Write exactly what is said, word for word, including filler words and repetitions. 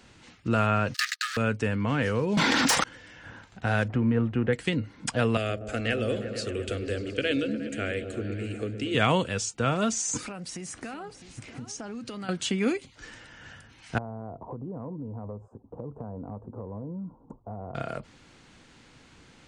la de maio a du mil dudek fin. El la panelo saluton de mi Brendan, kai kun mi hodiaŭ estas Francisca. Saluton al ĉiuj. Uh, hodiaŭ mi havas kelkajn artikolojn uh,